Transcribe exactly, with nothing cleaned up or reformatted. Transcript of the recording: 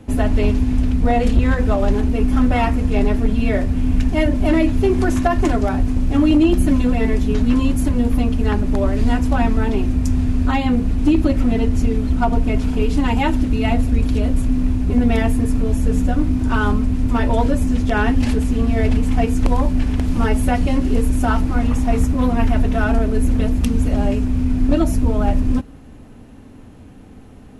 that they read a year ago, and they come back again every year. And, and I think we're stuck in a rut, and we need some new energy. We need some new thinking on the board, and that's why I'm running. I am deeply committed to public education. I have to be. I have three kids in the Madison school system. Um, my oldest is John. He's a senior at East High School. My second is a sophomore at East High School, and I have a daughter, Elizabeth, who's a middle school at